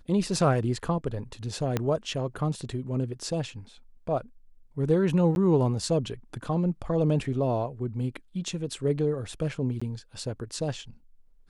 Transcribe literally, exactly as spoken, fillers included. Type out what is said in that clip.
Any society is competent to decide what shall constitute one of its sessions, but, where there is no rule on the subject, the common parliamentary law would make each of its regular or special meetings a separate session.